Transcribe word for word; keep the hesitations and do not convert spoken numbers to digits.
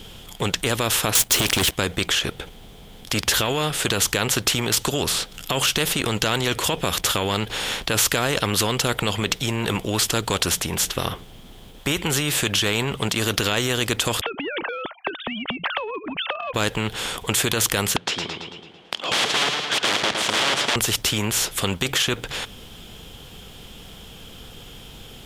Und er war fast täglich bei Big Ship. Die Trauer für das ganze Team ist groß. Auch Steffi und Daniel Kroppach trauern, dass Sky am Sonntag noch mit ihnen im Ostergottesdienst war. Beten Sie für Jane und ihre dreijährige Tochter und für das ganze Team. zwanzig Teens von Big Ship